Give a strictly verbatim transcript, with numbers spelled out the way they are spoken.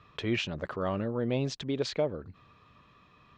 constitution of the corona remains to be discovered.